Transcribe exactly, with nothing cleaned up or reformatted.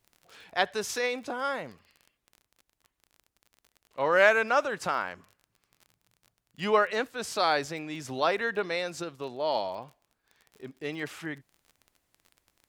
at the same time. Or at another time, you are emphasizing these lighter demands of the law, and you're